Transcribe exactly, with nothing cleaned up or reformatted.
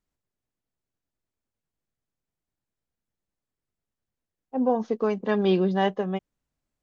É bom, ficou entre amigos, né? Também.